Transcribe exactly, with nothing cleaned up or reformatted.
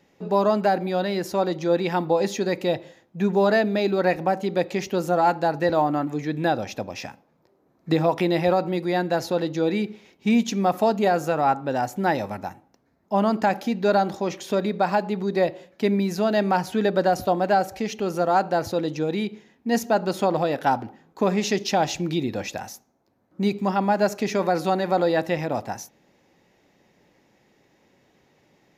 باران در میانه سال جاری هم باعث شده که دوباره میل و رغبتی به کشت و زراعت در دل آنان وجود نداشته باشد. دهاقین هرات میگویند در سال جاری هیچ مفادی از زراعت به دست نیاوردند. آنان تاکید دارند خشکسالی به حدی بوده که میزان محصول به دست آمده از کشت و زراعت در سال جاری نسبت به سالهای قبل کاهش چشمگیری داشته است. نیک محمد از کشاورزان ولایت هرات است.